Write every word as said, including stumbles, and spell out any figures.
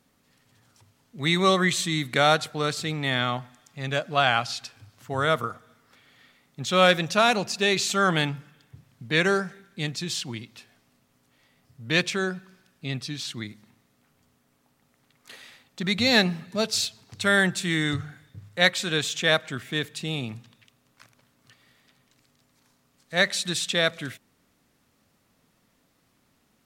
We will receive God's blessing now and at last forever. And so I've entitled today's sermon, Bitter into Sweet. Bitter into Sweet. To begin, let's turn to Exodus chapter fifteen. Exodus chapter